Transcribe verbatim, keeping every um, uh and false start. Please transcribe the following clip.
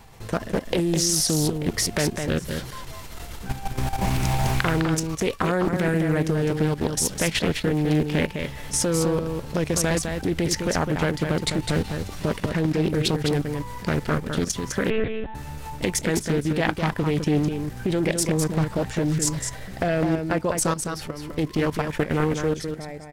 that is so expensive, and they aren't very readily available, especially if you're in the U K. So, like I said, we basically average out to about two pounds, like a pound eight or something in diaper, which is pretty expensive. You get a pack of eighteen, you don't get smaller pack options. Um, I got samples from A P L Factory and I was really surprised.